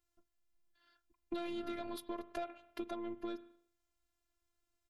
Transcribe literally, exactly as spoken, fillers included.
Ahí digamos portar, tú también puedes